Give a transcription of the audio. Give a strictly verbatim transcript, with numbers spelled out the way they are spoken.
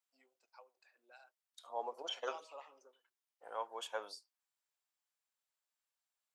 دي وانت تحاول تحلها. هو ما فيهوش حفظ بصراحه من زمان، يعني هو ما فيهوش حفظ.